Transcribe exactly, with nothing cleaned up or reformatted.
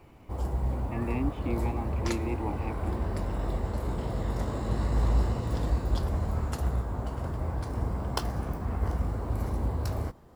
And then she went on to relate what happened.